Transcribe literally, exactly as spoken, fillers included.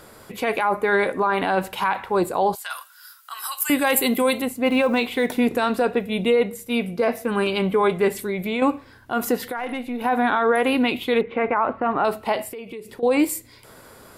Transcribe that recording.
check out their line of cat toys also. Um, hopefully you guys enjoyed this video. Make sure to thumbs up if you did. Steve definitely enjoyed this review. Um, subscribe if you haven't already. Make sure to check out some of Pet Stage's toys.